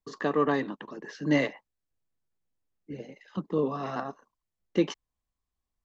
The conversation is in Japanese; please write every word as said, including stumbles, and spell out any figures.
スカロライナとかですね、えーあとはテキ